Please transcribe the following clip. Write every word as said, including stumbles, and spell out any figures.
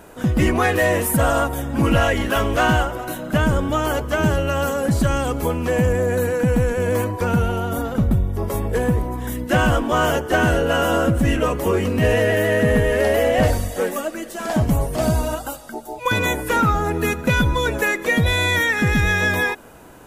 Imwelesa mula ilanga tamatala japoneka tamatala filopoine mwelesa